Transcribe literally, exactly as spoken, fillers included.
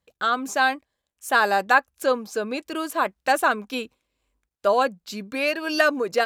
आमसाण सालादाक चमचमीत रूच हाडटा सामकी. तो जिबेर उरला म्हज्या.